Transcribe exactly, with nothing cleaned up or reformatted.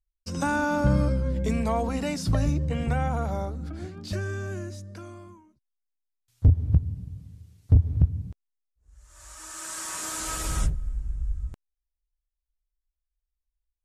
Love, you know it ain't sweet enough. Just don't.